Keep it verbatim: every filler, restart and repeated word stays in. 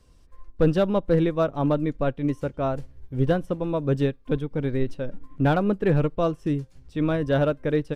પંજાબમાં પહેલીવાર આમ આદમી પાર્ટીની સરકાર વિધાનસભામાં બજેટ રજૂ કરી રહી છે। નાણામંત્રી હરપાલસિંહ ચીમાએ જાહેરાત કરી છે